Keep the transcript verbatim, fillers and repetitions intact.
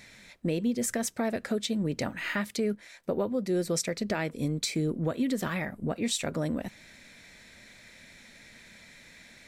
maybe discuss private coaching. We don't have to, but what we'll do is we'll start to dive into what you desire, what you're struggling with.